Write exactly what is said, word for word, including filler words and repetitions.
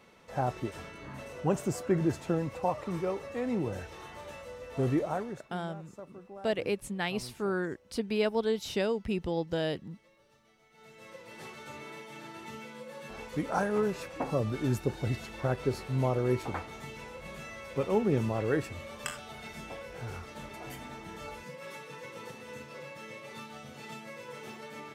Tap here. Once the spigot is turned, talk can go anywhere. Though the iris do um, not suffer gladly. But it's nice for to be able to show people that the Irish pub is the place to practice moderation, but only in moderation.